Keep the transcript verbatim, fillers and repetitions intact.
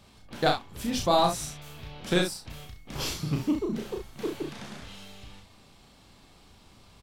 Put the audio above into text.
Ja, viel Spaß. Tschüss.